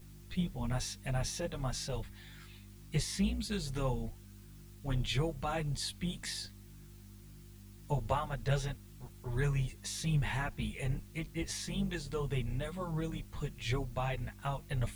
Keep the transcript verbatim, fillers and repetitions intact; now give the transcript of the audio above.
people, and I, and I said to myself, it seems as though when Joe Biden speaks, Obama doesn't really seem happy, and it, it seemed as though they never really put Joe Biden out in the